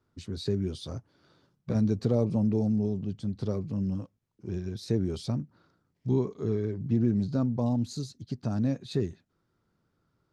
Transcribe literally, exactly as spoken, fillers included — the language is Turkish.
ve seviyorsa, ben de Trabzon doğumlu olduğu için Trabzon'u e, seviyorsam, bu e, birbirimizden bağımsız iki tane şey,